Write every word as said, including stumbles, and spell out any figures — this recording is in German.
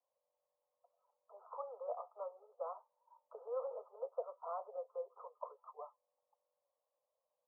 Die Funde aus Manisa gehören in die mittlere Phase der Zentrum-Kultur.